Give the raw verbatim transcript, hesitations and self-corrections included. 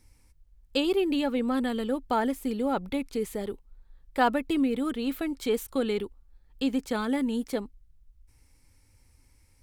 Air India విమానాలలో పాలసీలు update చేసారు, కాబట్టి మీరు రీఫండ్ చేసుకోలేరు, ఇది చాలా నీచం.